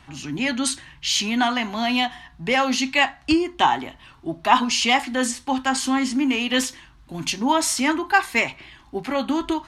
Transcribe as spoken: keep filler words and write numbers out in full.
Estados Unidos, China, Alemanha, Bélgica e Itália. O carro-chefe das exportações mineiras continua sendo o café. O produto